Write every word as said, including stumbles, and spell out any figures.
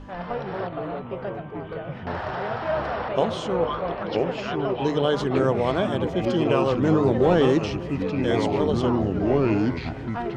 Also, also legalizing marijuana at a fifteen dollar minimum wage, as well as a minimum wage.